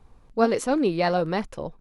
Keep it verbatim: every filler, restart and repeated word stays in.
Well, it's only yellow metal.